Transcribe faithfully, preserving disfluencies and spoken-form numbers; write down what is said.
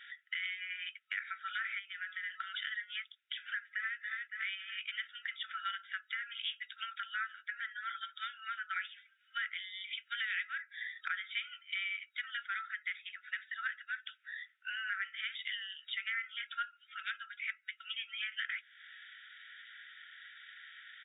حصل لها حاجه مثلا او مش قادره ان هي تشوف نفسها، الناس ممكن تشوفها غلط، فبتعمل ايه؟ بتقوم مطلعه اللي قدامها ان هو الغلطان بمعنى ضعيف، هو اللي فيه كل العبر، علشان تملى فراغها الداخلي، وفي نفس الوقت برضه ما عندهاش الشجاعه ان هي تواجهه، فبرضه بتحب تميل ان هي لا